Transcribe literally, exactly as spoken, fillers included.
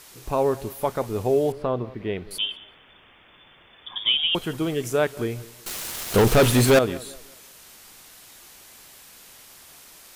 power to fuck up the whole sound of the game. What you're doing exactly, don't touch these values.